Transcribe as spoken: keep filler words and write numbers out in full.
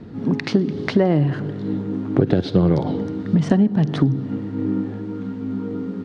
clair. But that's not all. Mais ça n'est pas tout.